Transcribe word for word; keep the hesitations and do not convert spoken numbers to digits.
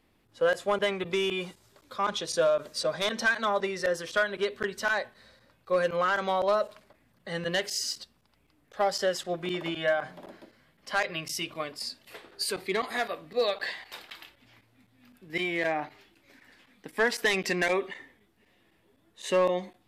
So that's one thing to be conscious of. So hand tighten all these as they're starting to get pretty tight. Go ahead and line them all up. And the next process will be the uh, tightening sequence. So if you don't have a book, the uh, the first thing to note, so